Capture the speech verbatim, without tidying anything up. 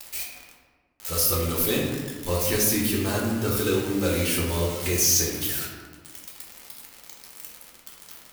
داستامینوفن، پادکستی که من داخل اون برای شما قصه میگم.